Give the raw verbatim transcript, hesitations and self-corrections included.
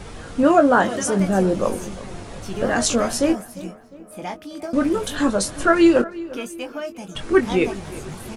Your life is invaluable, but Astarothi would not have us throw you, would you?